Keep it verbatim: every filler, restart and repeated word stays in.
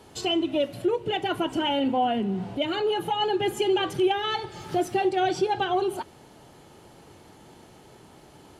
gibt, Flugblätter verteilen wollen. Wir haben hier vorne ein bisschen Material, das könnt ihr euch hier bei uns